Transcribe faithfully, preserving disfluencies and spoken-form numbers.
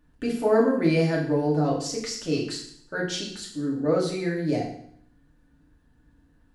Before Maria had rolled out six cakes, her cheeks grew rosier yet.